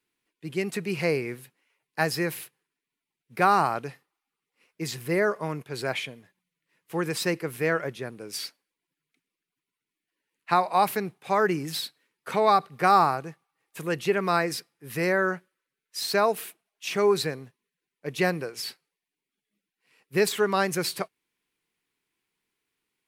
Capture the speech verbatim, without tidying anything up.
begin to behave as if God is their own possession for the sake of their agendas. How often parties co-opt God to legitimize their self-chosen agendas. This reminds us to